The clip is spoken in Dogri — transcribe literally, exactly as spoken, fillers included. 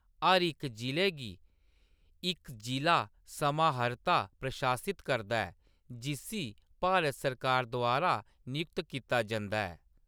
हर इक जिले गी इक जिला समाहर्ता प्रशासित करदा ऐ, जिस्सी भारत सरकार द्वारा नियुक्त कीता जंदा ऐ।